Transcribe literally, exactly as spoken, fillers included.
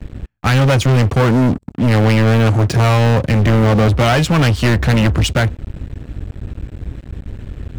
I know that's really important, you know, when you're in a hotel and doing all those, but I just want to hear kind of your perspective.